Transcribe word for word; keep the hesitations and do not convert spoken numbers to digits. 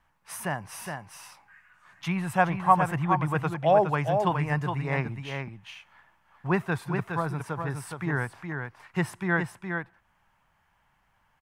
sense. sense. Jesus having Jesus promised having that he would be with us would always with us until the end until of the, the, age. End of the age. With us through with the presence, us, the presence of, his, of Spirit. his Spirit. His Spirit. His Spirit